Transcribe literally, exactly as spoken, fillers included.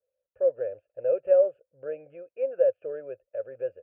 programs, and the hotels bring you into that story with every visit.